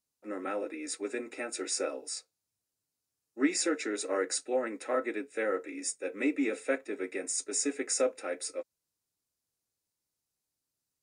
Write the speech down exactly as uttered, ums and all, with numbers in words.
abnormalities within cancer cells. Researchers are exploring targeted therapies that may be effective against specific subtypes of